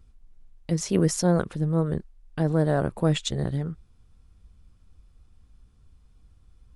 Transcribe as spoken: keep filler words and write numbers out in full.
As he was silent for the moment, I let out a question at him.